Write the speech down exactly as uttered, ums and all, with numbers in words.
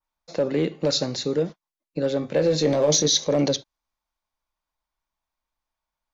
establir la censura i les empreses i negocis foren desplegats.